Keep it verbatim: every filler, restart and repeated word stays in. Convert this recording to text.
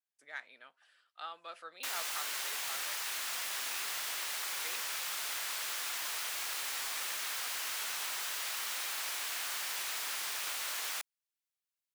a guy, you know. Um, but for me, I'll probably say context based.